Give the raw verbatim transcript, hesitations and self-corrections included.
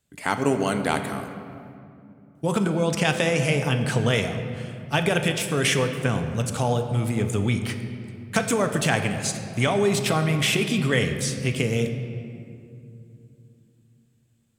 Capital One dot com. Welcome to World Cafe. Hey, I'm Kaleo. I've got a pitch for a short film. Let's call it Movie of the Week. Cut to our protagonist, the always charming Shaky Graves, a k a